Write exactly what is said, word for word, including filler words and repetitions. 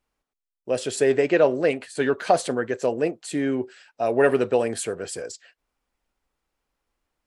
let's just say they get a link. So your customer gets a link to uh, whatever the billing service is.